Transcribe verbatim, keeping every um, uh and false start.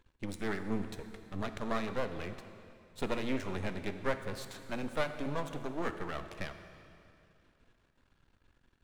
He was very rheumatic and liked to lie in bed late, so that I usually had to get breakfast and in fact do most of the work around camp.